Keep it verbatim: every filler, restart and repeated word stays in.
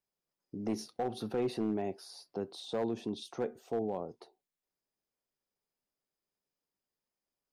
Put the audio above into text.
This observation makes the solution straightforward.